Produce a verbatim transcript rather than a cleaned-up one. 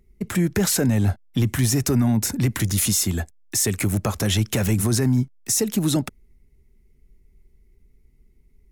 Les plus personnelles, les plus étonnantes, les plus difficiles. Celles que vous partagez qu'avec vos amis, celles qui vous ont